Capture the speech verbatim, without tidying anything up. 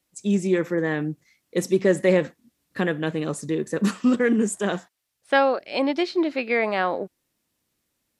it's easier for them, it's because they have kind of nothing else to do except learn this stuff. So in addition to figuring out